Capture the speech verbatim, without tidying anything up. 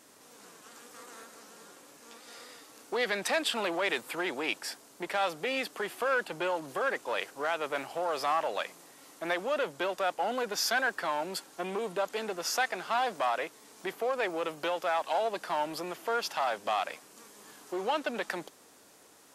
We have intentionally waited three weeks because bees prefer to build vertically rather than horizontally, and they would have built up only the center combs and moved up into the second hive body before they would have built out all the combs in the first hive body. We want them to complete